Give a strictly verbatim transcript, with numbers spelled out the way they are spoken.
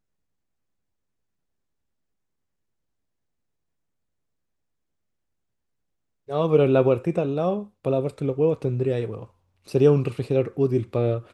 No, pero en la puertita al lado, para lavarte los huevos, tendría ahí huevos. Sería un refrigerador útil para